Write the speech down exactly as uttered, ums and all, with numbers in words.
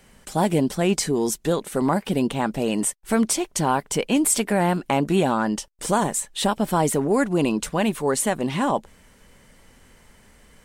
Plug-and-play tools built for marketing campaigns, from TikTok to Instagram and beyond. Plus, Shopify's award-winning twenty-four seven help